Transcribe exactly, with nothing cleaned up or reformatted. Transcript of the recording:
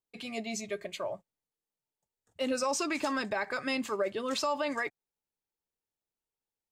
making it easy to control. It has also become my backup main for regular solving, right